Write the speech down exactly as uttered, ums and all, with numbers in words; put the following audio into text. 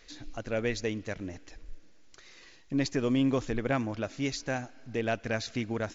a través de Internet. En este domingo celebramos la fiesta de la Transfiguración.